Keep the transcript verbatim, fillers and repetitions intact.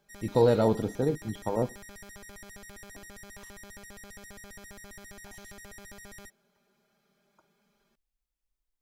E qual era a outra série que tínhamos falado?